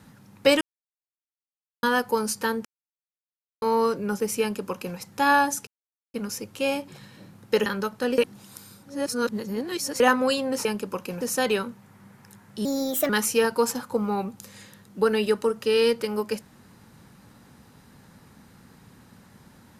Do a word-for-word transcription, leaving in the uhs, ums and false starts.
pero nada constante. No, nos decían que por qué no estás, que no sé qué, pero dando actualidad. Era muy indecisión que por qué no es necesario. Y se me hacía cosas como, bueno, ¿y yo por qué tengo que